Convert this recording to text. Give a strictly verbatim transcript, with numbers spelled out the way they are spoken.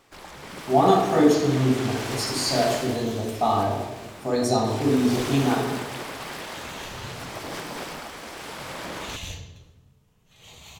One approach to movement is to search within the file, for example, using Emacs.